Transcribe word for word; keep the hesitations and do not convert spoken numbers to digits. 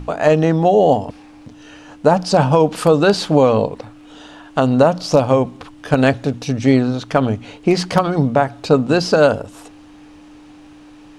anymore. That's a hope for this world. And that's the hope connected to Jesus coming. He's coming back to this earth.